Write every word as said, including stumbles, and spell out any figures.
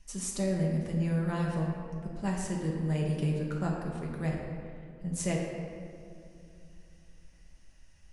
To Sterling at the new arrival, the placid little lady gave a cluck of regret and said,